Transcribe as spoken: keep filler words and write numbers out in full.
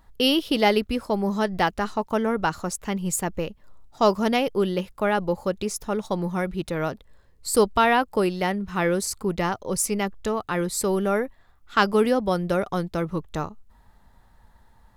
এই শিলালিপিসমূহত দাতাসকলৰ বাসস্থান হিচাপে সঘনাই উল্লেখ কৰা বসতিস্থলসমূহৰ ভিতৰত ছোপাৰা কল্যাণ ভাৰোচ-কুদা অচিনাক্ত আৰু চৌলৰ সাগৰীয় বন্দৰ অন্তৰ্ভুক্ত।